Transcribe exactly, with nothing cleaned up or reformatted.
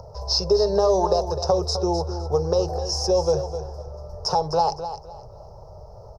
She didn't know that the toadstool would make silver turn black.